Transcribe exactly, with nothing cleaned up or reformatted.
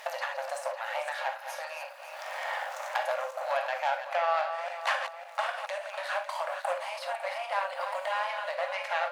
เดี๋ยวทางเราจะส่งมาให้นะครับซึ่งอาจจะรบกวนนะครับก็ถ้าอ้าวอีกด้านหนึ่งนะครับขอรบกวนให้ช่วยไปให้ดาวในโอโกได้หน่อยได้ไหมครับ